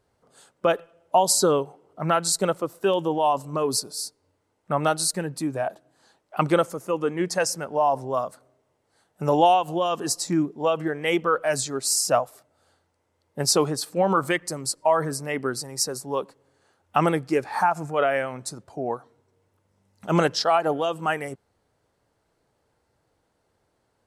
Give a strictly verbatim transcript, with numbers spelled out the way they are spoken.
But also, I'm not just going to fulfill the law of Moses. No, I'm not just going to do that. I'm going to fulfill the New Testament law of love. And the law of love is to love your neighbor as yourself. And so his former victims are his neighbors. And he says, look, I'm going to give half of what I own to the poor. I'm going to try to love my neighbor.